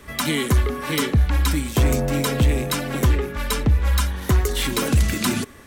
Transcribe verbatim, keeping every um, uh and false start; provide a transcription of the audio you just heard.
Yeah, yeah, D J, D J.